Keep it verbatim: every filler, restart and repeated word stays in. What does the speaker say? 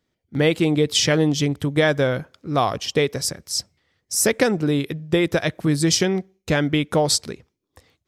making it challenging to gather large datasets. Secondly, data acquisition can be costly.